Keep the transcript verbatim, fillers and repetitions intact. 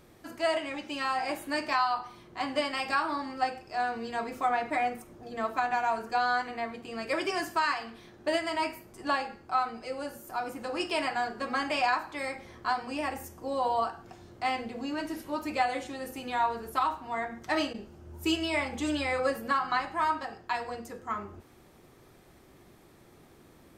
It was good and everything. I, I snuck out, and then I got home like um, you know, before my parents, you know, found out I was gone and everything. Like everything was fine. But then the next, like um, it was obviously the weekend, and uh, the Monday after, um, we had a school, and we went to school together. She was a senior, I was a sophomore. I mean, senior and junior. It was not my prom, but I went to prom.